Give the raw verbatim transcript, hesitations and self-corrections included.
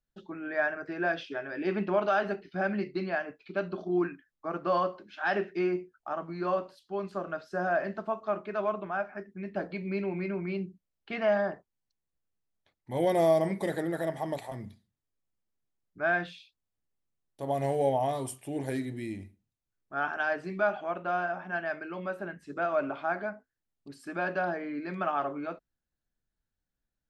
كل يعني ما تقلقش يعني الايفنت برضه عايزك تفهم لي الدنيا يعني تيكيتات دخول جردات مش عارف ايه عربيات سبونسر نفسها انت فكر كده برضه معايا في حته ان انت هتجيب مين ومين ومين كده يعني. ما هو انا انا ممكن اكلمك انا محمد حمدي. ماشي. طبعا هو معاه اسطول هيجي بيه. ما احنا عايزين بقى الحوار ده احنا هنعمل لهم مثلا سباق ولا حاجه والسباق ده هيلم العربيات